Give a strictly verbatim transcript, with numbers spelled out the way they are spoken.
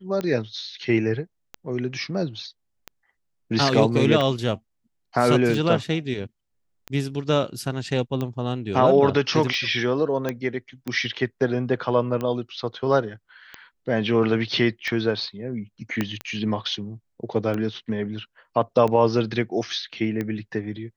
var ya keyleri. Öyle düşünmez misin? Ha Risk yok, almaya öyle gerek. alacağım. Ha öyle Satıcılar tamam. şey diyor. Biz burada sana şey yapalım falan Ha diyorlar da. orada çok Dedim yok. şişiriyorlar. Ona gerek yok. Bu şirketlerin de kalanlarını alıp satıyorlar ya. Bence orada bir key çözersin ya. iki yüz üç yüzü maksimum. O kadar bile tutmayabilir. Hatta bazıları direkt ofis key ile birlikte veriyor.